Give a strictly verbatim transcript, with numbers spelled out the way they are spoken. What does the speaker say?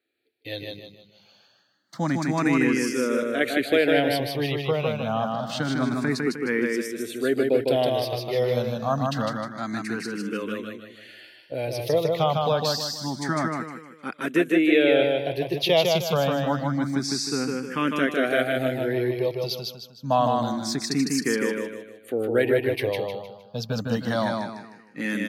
in twenty twenty is uh, actually playing around with some three D printing now. I've showed it on the Facebook page. This, this Ray-Ban Botan, this Hungarian army truck I'm interested in building. Uh, it's a fairly complex little truck. I, I did the uh, I did the chassis frame working with this uh, contact I have in Hungary. We built this model in the sixteenth scale for radio control. It's been a big help. And